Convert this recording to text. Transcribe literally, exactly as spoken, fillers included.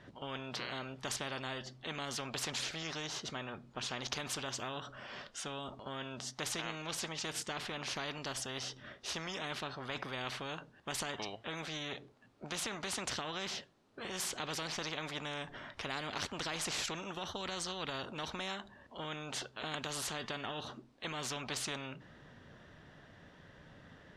Und ähm, das wäre dann halt immer so ein bisschen schwierig. Ich meine, wahrscheinlich kennst du das auch. So, und deswegen musste ich mich jetzt dafür entscheiden, dass ich Chemie einfach wegwerfe. Was halt oh. irgendwie ein bisschen, ein bisschen traurig ist, aber sonst hätte ich irgendwie eine, keine Ahnung, achtunddreißig Stunden Woche oder so oder noch mehr. Und äh, das ist halt dann auch immer so ein bisschen